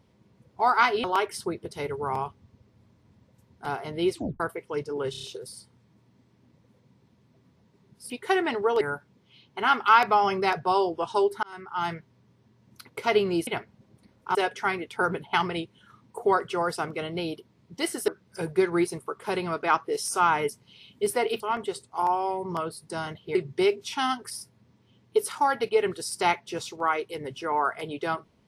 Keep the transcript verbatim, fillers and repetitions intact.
Or I even like sweet potato raw. Uh, and these were perfectly delicious. So you cut them in really, and I'm eyeballing that bowl the whole time I'm cutting these. I'm up trying to determine how many quart jars I'm going to need. This is a, a good reason for cutting them about this size, is that if I'm just almost done here, big chunks, it's hard to get them to stack just right in the jar, and you don't